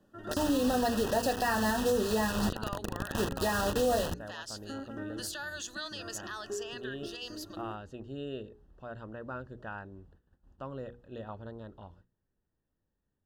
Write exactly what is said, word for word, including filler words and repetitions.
ช่วงนี้มันวันหยุดราชการนะรู้หรือยังหยุดยาวด้วยแต่ว่าตอนนี้ก็มีเรื่องสิ่งที่พอจะทำได้บ้างคือการต้องเลย์เอาท์พนักงานออก